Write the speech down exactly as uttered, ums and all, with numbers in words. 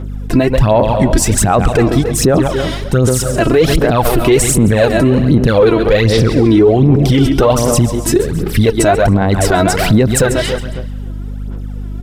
nicht haben über sich selber, dann gibt es ja das Recht auf Vergessenwerden in der Europäischen Union, gilt das seit vierzehnten Mai zweitausendvierzehn.